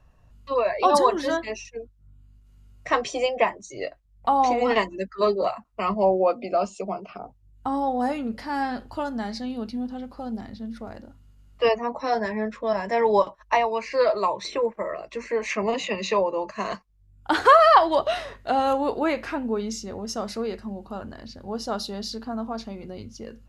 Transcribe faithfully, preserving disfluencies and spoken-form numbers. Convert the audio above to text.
对，因为我之前是看《披荆斩棘》，哦，《披荆斩棘》的哥哥，然后我比较喜欢他。哦，我还以为你看《快乐男生》，因为我听说他是《快乐男生》出来的。对他快乐男生出来，但是我哎呀，我是老秀粉了，就是什么选秀我都看。啊，我，呃，我我也看过一些，我小时候也看过《快乐男生》，我小学是看到华晨宇那一届的。